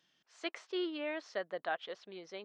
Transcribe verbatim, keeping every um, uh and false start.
Sixty years, said the Duchess, musing.